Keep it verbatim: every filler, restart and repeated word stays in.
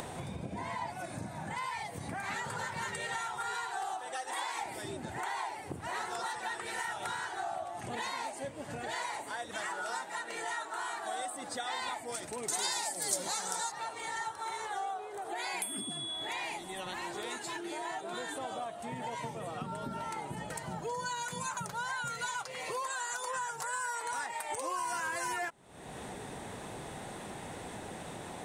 Ah, ele vai falar? Com esse tchau já foi. Foi, foi. A menina vai com gente? Vamos saudar aqui e voltar pra lá. Tá bom, tá bom.